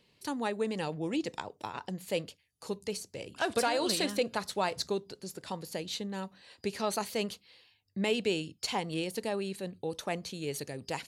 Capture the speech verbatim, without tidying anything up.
understand why women are worried about that and think, could this be? Oh, but totally, I also yeah. think that's why it's good that there's the conversation now, because I think maybe ten years ago even, or twenty years ago, definitely,